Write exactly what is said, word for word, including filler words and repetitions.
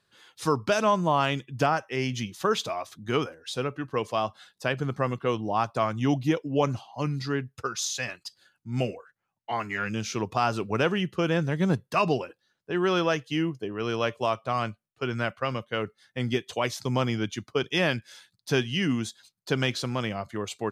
for bet online dot a g. First off, go there, set up your profile, type in the promo code Locked On. You'll get one hundred percent more on your initial deposit. Whatever you put in, they're going to double it. They really like you. They really like Locked On. Put in that promo code and get twice the money that you put in to use to make some money off your sports